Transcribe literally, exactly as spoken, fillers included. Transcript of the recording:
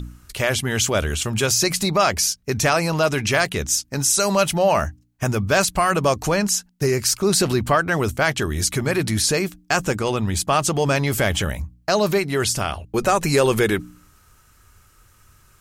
Cashmere sweaters from just sixty bucks, Italian leather jackets, and so much more. And the best part about Quince, they exclusively partner with factories committed to safe, ethical, and responsible manufacturing. Elevate your style without the elevated